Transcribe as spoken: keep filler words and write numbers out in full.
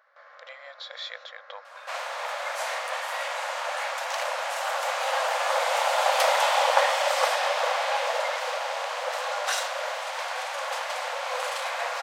Привет, сосед Ютуб.